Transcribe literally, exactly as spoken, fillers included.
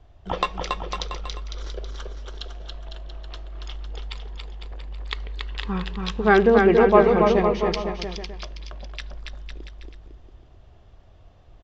我感觉这个比这个包装好吃。